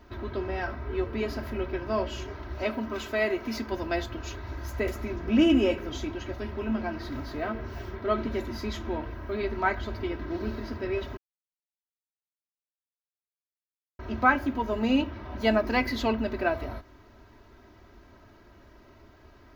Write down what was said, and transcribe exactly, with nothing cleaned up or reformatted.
τομέα, οι οποίες αφιλοκερδώς έχουν προσφέρει τις υποδομές τους στην πλήρη έκδοσή τους, και αυτό έχει πολύ μεγάλη σημασία. Πρόκειται για τη Cisco, πρόκειται για τη Microsoft και για την Google, τρεις εταιρείες που υπάρχει υποδομή για να τρέξει σε όλη την επικράτεια.